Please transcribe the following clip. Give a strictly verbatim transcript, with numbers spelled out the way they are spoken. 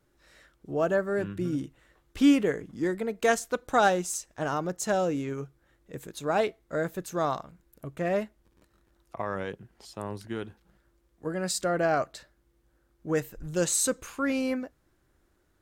Whatever it mm-hmm. be. Peter, you're going to guess the price, and I'm going to tell you if it's right or if it's wrong. Okay? All right. Sounds good. We're going to start out with the Supreme